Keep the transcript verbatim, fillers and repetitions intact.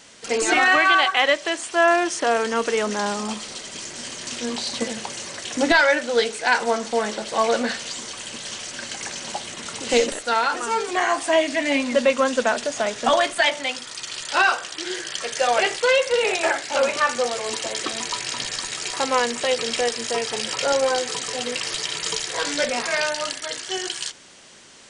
See, we're gonna edit this though, so nobody will know. That's true. We got rid of the leaks at one point. That's all that matters. Okay, stop. This one's not siphoning. The big one's about to siphon. Oh, it's siphoning. Oh, it's going. It's siphoning. So we have the little one siphoning. Come on, siphon, siphon, siphon. Oh, well, it's siphoning. And the girls, let's just.